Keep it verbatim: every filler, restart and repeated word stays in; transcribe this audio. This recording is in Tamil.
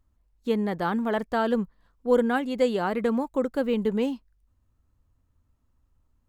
என்னதான் வளர்த்தாலும் ஒரு நாள் இதை யாரிடமோ கொடுக்க வேண்டுமே